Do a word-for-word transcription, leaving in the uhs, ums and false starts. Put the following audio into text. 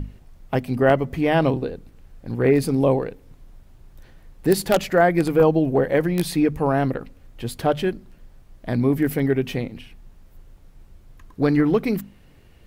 I can grab a piano lid and raise and lower it. This touch drag is available wherever you see a parameter. Just touch it and move your finger to change. When you're looking